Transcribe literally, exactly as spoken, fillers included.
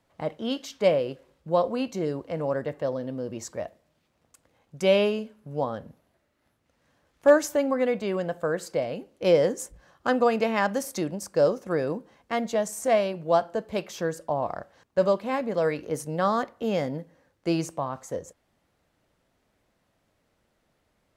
at each day what we do in order to fill in a movie script. Day one. First thing we're going to do in the first day is I'm going to have the students go through and just say what the pictures are. The vocabulary is not in these boxes.